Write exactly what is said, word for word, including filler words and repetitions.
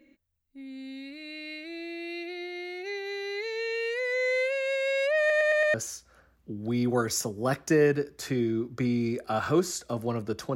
We were selected to be a host of one of the twenty